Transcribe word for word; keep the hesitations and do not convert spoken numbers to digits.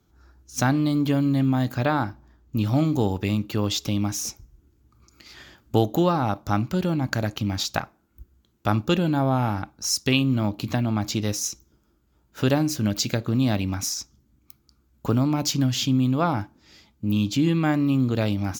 さんねん、よねんまえから日本語を勉強しています。僕はパンプロナから来ました。パンプロナはスペインの北の町です。フランスの近くにあります。この町の市民はにじゅうまんにんぐらいいます。